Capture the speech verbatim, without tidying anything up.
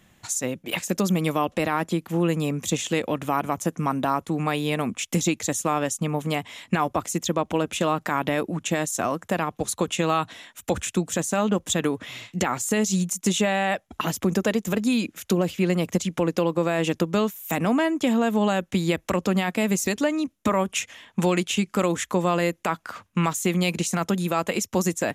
Asi, jak jste to zmiňoval, Piráti kvůli nim přišli o dvacet dva mandátů, mají jenom čtyři křesla ve sněmovně. Naopak si třeba polepšila K D U Č S L, která poskočila v počtu křesel dopředu. Dá se říct, že, alespoň to tedy tvrdí v tuhle chvíli někteří politologové, že to byl fenomén těchto voleb. Je proto nějaké vysvětlení, proč voliči kroužkovali tak masivně, když se na to díváte i z pozice